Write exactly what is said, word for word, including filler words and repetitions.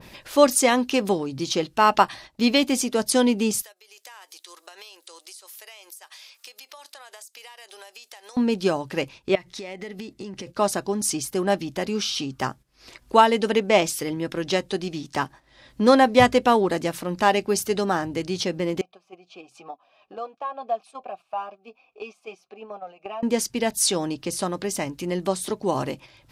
Forse anche voi, dice il Papa, vivete situazioni di instabilità, di turbamento o di sofferenza che vi portano ad aspirare ad una vita non mediocre e a chiedervi in che cosa consiste una vita riuscita. Quale dovrebbe essere il mio progetto di vita? Non abbiate paura di affrontare queste domande, dice Benedetto sedicesimo. Lontano dal sopraffarvi, esse esprimono le grandi aspirazioni che sono presenti nel vostro cuore.